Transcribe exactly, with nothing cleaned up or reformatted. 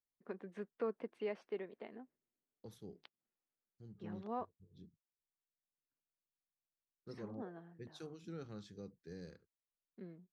ほんとずっと徹夜してるみたいな。あ、そう。本当にそんなやば。感じ。だから、そうなんめっちゃだ。面白い話があって、うん。